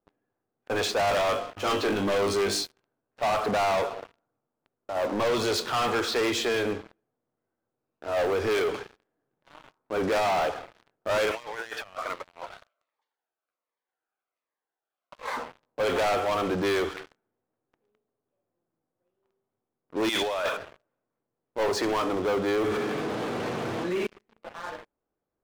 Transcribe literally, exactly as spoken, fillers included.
finished that up, jumped into Moses, talked about uh, Moses' conversation uh, with who? With God. All right, and what were they talking about? What did God want him to do? Lead what? What was he wanting them to go do?